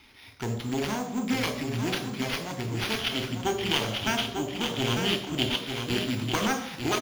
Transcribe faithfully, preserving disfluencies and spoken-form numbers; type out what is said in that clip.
Comme tous les ans, Google a fait jouer son classement des recherches les plus populaires en France au cours de l'année écoulée. Et évidemment,